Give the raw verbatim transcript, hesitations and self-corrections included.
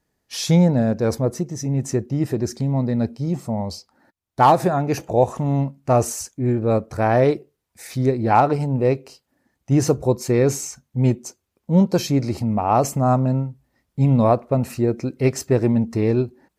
Schiene der Smart Cities Initiative des Klima- und Energiefonds dafür angesprochen, dass über drei, vier Jahre hinweg dieser Prozess mit unterschiedlichen Maßnahmen im Nordbahnviertel experimentell